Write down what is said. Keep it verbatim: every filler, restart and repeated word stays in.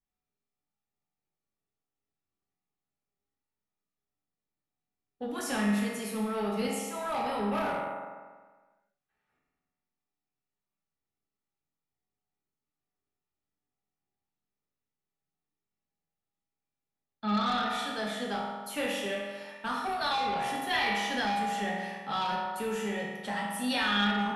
我不喜欢吃鸡胸肉，我觉得鸡胸肉没有味儿。啊，是的，是的，确实。然后呢，我是最爱吃的就是呃，就是炸鸡呀、然后